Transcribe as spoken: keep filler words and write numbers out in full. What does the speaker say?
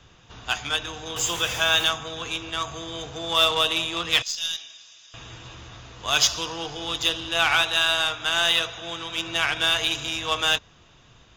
أحمده سبحانه إنه هو ولي الإحسان، وأشكره جل على ما يكون من نعمائه وما